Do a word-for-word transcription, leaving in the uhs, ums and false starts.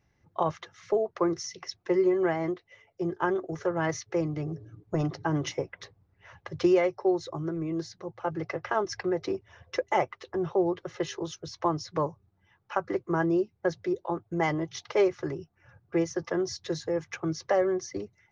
after four point six billion rand in unauthorized spending went unchecked. The D A calls on the Municipal Public Accounts Committee to act and hold officials responsible. Public money must be managed carefully. Residents deserve transparency